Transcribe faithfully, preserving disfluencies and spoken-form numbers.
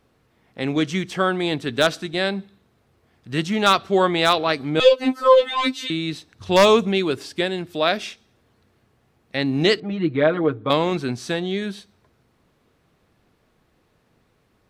And would you turn me into dust again? Did you not pour me out like milk and cheese, clothe me with skin and flesh, and knit me together with bones and sinews?